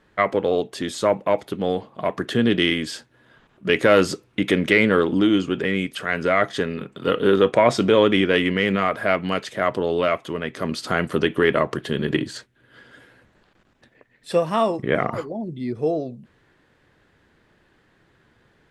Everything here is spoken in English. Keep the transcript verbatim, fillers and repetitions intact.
capital to suboptimal opportunities because you can gain or lose with any transaction. There's a possibility that you may not have much capital left when it comes time for the great opportunities. So how, yeah. how long do you hold